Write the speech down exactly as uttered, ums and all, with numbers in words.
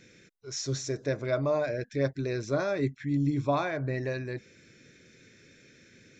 Ça, c'était vraiment euh, très plaisant. Et puis l'hiver, ben, le, le